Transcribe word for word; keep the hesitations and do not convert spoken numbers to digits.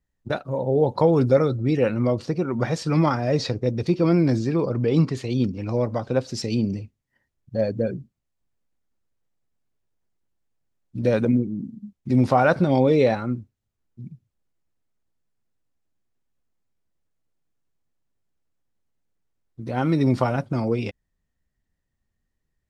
لا هو هو قوي لدرجه كبيره. انا لما بفتكر بحس ان هم على شركات ده، في كمان نزلوا أربعين تسعين اللي هو أربعة آلاف وتسعين ده. ده ده ده, ده م- دي مفاعلات نوويه يا عم. دي يا عم دي مفاعلات نوويه.